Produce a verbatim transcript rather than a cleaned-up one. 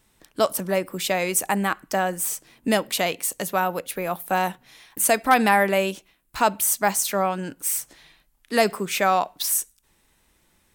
lots of local shows, and that does milkshakes as well, which we offer. So primarily pubs, restaurants, local shops.